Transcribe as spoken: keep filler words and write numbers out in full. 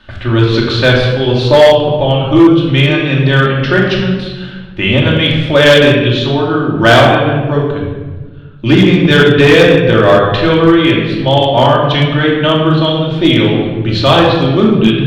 After a successful assault upon Hood's men in their entrenchments, the enemy fled in disorder, routed and broken, leaving their dead, their artillery, and small arms in great numbers on the field, besides the wounded